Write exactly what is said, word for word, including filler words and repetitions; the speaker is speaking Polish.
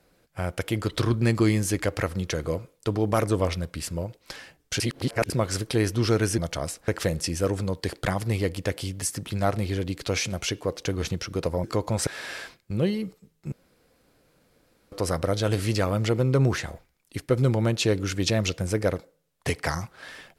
takiego trudnego języka prawniczego. To było bardzo ważne pismo. Przy tych pismach zwykle jest duże ryzyko na czas sekwencji, zarówno tych prawnych, jak i takich dyscyplinarnych, jeżeli ktoś na przykład czegoś nie przygotował. No i to zabrać, ale wiedziałem, że będę musiał. I w pewnym momencie, jak już wiedziałem, że ten zegar tyka,